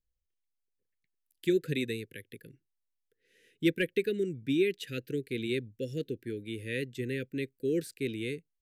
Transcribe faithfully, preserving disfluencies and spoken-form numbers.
क्यों खरीदें ये प्रैक्टिकम? ये प्रैक्टिकम उन बीएड छात्रों के लिए बहुत उपयोगी है जिन्हें अपने कोर्स के लिए